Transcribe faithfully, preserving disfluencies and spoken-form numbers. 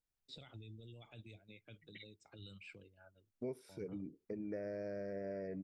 اشرح لي، إن الواحد يعني يحب إنه يتعلم شوي عن بص الموضوع. ال ال